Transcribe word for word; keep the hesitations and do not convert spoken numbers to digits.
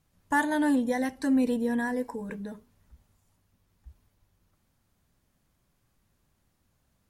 Parlano il dialetto meridionale curdo.